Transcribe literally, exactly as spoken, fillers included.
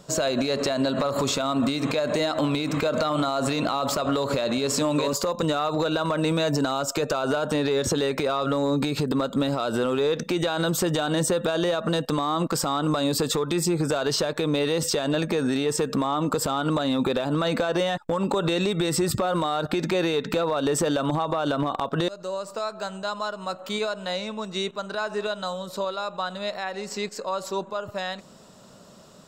इस idea channel पर खुशामदीद कहते हैं। उम्मीद करता हूँ नाजरीन आप सब लोग खैरियत से होंगे। दोस्तों पंजाब गल्ला मंडी में अजनास के ताज़ा तरीन रेट से लेके आप लोगों की खिदमत में हाजिर हूँ। रेट की जानब से जाने से पहले अपने तमाम किसान भाइयों से छोटी सी गुजारिश है कि मेरे इस चैनल के जरिए से तमाम किसान भाइयों की रहनुमाई कर रहे हैं, उनको डेली बेसिस पर मार्केट के रेट के हवाले से लम्हा बा लम्हा अपडेट। तो दोस्तों गंदम और मक्की और नई मुंजी पंद्रह जीरो नौ सोलह बानवे एरी सिक्स और सुपर फैन